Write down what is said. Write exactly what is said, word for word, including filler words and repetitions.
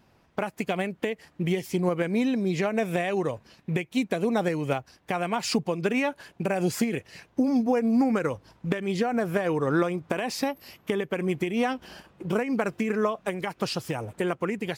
prácticamente diecinueve mil millones de euros de quita de una deuda que además supondría reducir un buen número de millones de euros los intereses que le permitirían reinvertirlos en gastos sociales, en la política